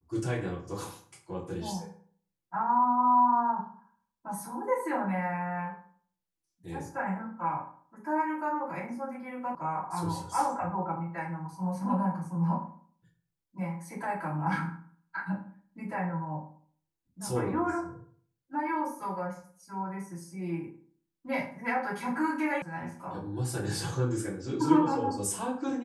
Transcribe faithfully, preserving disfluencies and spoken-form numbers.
具体なのとか結構あったりして。ああ、まあそうですよね。確ね。かになんか、歌えるかどうか、演奏できるかか、あの、そうそうそ合うかどうかみたいなのも、そもそもなんかその、ね、世界観がみたいのも、う。なんそうなかいろいろんですよ。な要素が必要ですし、ね、で、あと客受けがいいじゃないですいや、か。もうまさにそうなんですかね。それそれこそ、そのサークルに